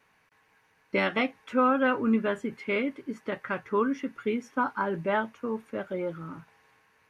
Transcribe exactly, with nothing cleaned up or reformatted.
Der Rektor der Universität ist der katholische Priester Alberto Ferreira.